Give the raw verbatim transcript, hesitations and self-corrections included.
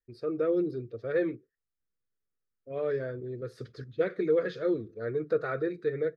سان داونز انت فاهم. اه يعني بس بت- بشكل وحش قوي يعني، انت تعادلت هناك